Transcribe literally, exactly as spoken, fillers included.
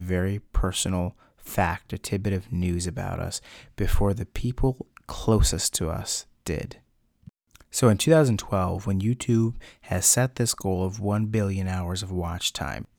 very personal fact, a tidbit of news about us before the people closest to us did. So in two thousand twelve, when YouTube has set this goal of one billion hours of watch time,